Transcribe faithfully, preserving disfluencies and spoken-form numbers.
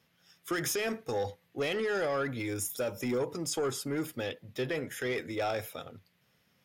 For example, Lanier argues that the open source movement didn't create the iPhone.